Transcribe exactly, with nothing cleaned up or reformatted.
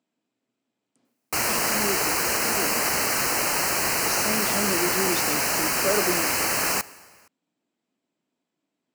the same time that we do these things, it's incredibly